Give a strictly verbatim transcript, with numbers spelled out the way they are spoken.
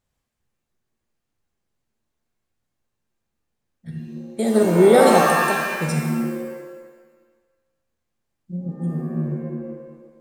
그냥 그럼 물량이 낫겠다. 그지? 음, 음, 음.